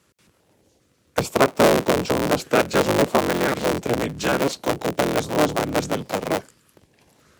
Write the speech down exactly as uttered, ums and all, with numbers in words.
Es tracta d'un conjunt d'estatges unifamiliars entre mitgeres que ocupen les dues bandes del carrer.